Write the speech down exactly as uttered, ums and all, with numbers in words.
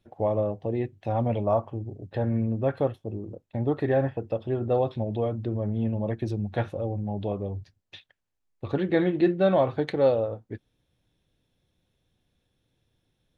وعلى طريقة عمل العقل. وكان ذكر في ال... كان ذكر يعني في التقرير دوت موضوع الدوبامين ومراكز المكافأة والموضوع دوت. تقرير جميل جدا، وعلى فكرة